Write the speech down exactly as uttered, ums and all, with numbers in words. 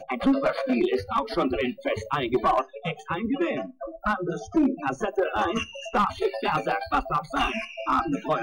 Das Spiel ist auch schon drin, fest eingebaut, X ein Gewinn. An der Spielkassette eins, Starship, wer sagt, was darf sein? Abenteuer.